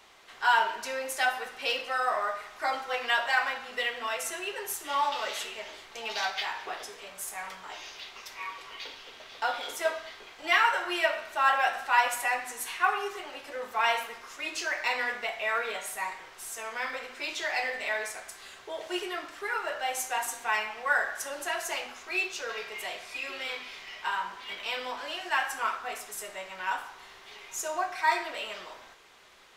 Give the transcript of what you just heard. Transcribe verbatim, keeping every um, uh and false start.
um, doing stuff with paper or crumpling it up, that might be a bit of noise. So even small noise, you can think about that, what do things sound like. Okay, so now that we have thought about the five senses, how do you think we could revise the creature entered the area sentence? So remember, the creature entered the area sentence. Well, we can improve it by specifying words. So instead of saying creature, we could say human, um, an animal, and even that's not quite specific enough. So what kind of animal?